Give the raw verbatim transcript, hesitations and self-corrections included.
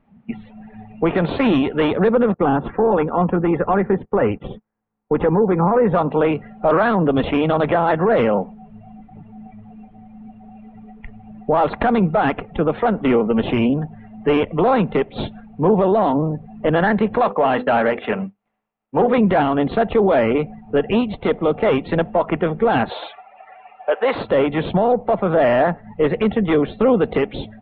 we can see the ribbon of glass falling onto these orifice plates, which are moving horizontally around the machine on a guide rail, whilst coming back to the front view of the machine, the blowing tips move along in an anti-clockwise direction, moving down in such a way that each tip locates in a pocket of glass. At this stage, a small puff of air is introduced through the tips